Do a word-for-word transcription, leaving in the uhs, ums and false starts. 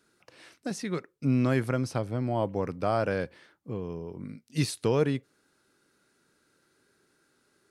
Da, sigur, noi vrem să avem o abordare uh, istorică